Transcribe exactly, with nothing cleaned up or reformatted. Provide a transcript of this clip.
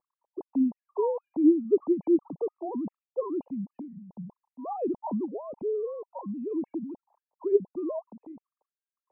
These causes the creatures to perform astonishing journeys, ride upon the water or upon the ocean with great velocity.